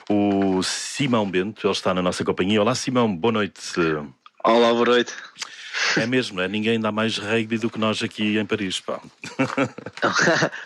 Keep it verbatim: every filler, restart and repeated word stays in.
o Simão Bento, ele está na nossa companhia. Olá, Simão, boa noite. Olá, boa noite. É mesmo, não é? Ninguém dá mais rugby do que nós aqui em Paris, pá.